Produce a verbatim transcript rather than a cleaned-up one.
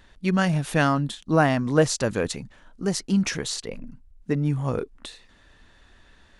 You may have found lamb less diverting, less interesting than you hoped.